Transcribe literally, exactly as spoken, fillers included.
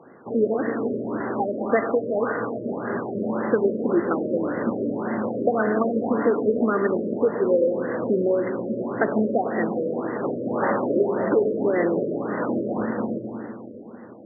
Fear, expectation, so we can be confident. But I'm willing to take this moment in particular towards a confession. It's when